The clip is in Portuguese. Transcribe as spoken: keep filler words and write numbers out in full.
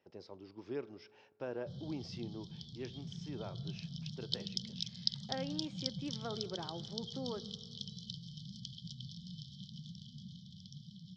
Atenção dos governos para o ensino e as necessidades estratégicas. A Iniciativa Liberal voltou a...